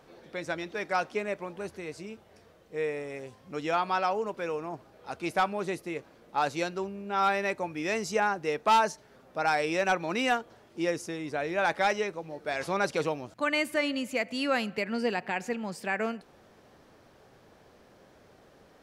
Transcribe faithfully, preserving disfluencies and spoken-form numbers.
El pensamiento de cada quien de pronto este, sí, eh, nos lleva mal a uno, pero no. Aquí estamos este, haciendo una vaina de convivencia, de paz, para ir en armonía y, este, y salir a la calle como personas que somos. Con esta iniciativa, internos de la cárcel mostraron